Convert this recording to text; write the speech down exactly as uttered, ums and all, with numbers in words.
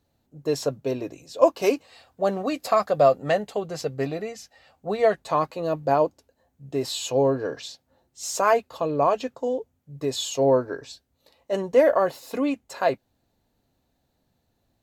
disabilities. Okay, when we talk about mental disabilities, we are talking about disorders, psychological disorders. And there are three types.